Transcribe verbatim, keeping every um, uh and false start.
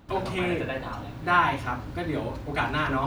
โอเคจะได้ถามเลยได้ครับก็เดี๋ยวโอกาสหน้าเนาะ